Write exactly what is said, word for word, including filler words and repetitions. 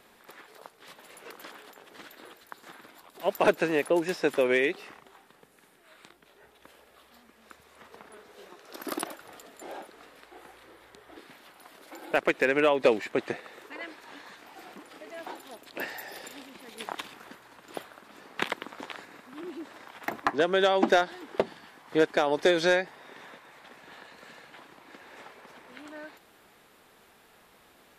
Opatrně, kouře se to, viď? Tak pojďte, jdeme do auta už, pojďte. Jdeme do auta. Jivetka vám otevře.